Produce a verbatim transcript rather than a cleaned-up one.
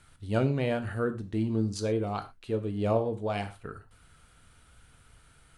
The young man heard the demon Zadok give a yell of laughter.